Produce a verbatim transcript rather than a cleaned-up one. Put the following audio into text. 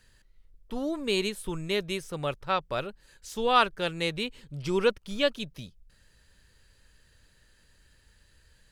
तूं मेरी सुनने दी समर्था पर सुआल करने दी जुर्त कि'यां कीती?